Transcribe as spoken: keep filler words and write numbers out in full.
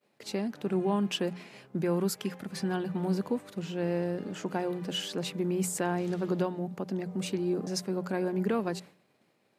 który łączy białoruskich profesjonalnych muzyków, którzy szukają też dla siebie miejsca i nowego domu po tym, jak musieli ze swojego kraju emigrować.